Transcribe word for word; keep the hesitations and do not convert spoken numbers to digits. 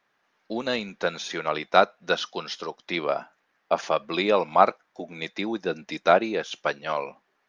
Una intencionalitat desconstructiva: afeblir el marc cognitiu identitari espanyol.